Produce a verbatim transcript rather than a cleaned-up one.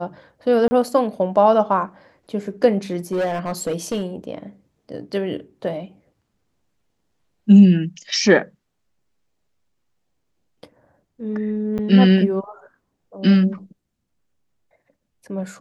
所以有的时候送红包的话，就是更直接，然后随性一点，对，就是对。嗯，是，嗯，那比嗯如，嗯，嗯，怎么说？